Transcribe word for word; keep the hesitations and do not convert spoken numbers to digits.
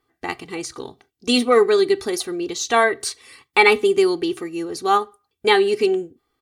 back in high school. These were a really good place for me to start, and I think they will be for you as well. Now, you can